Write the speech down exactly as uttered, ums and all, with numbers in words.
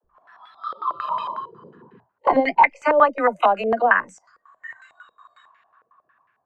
And then exhale like you were fogging the glass.